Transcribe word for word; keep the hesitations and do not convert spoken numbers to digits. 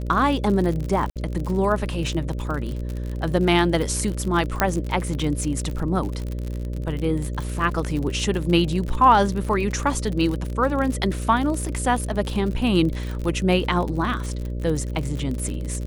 I am an adept at the glorification of the party, of the man that it suits my present exigencies to promote. But it is a faculty which should have made you pause before you trusted me with the furtherance and final success of a campaign which may outlast those exigencies.